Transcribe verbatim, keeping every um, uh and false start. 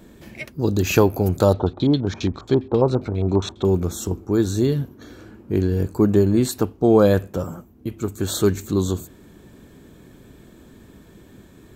Vou deixar o contato aqui do Chico Feitosa para quem gostou da sua poesia. Ele é cordelista, poeta e professor de filosofia.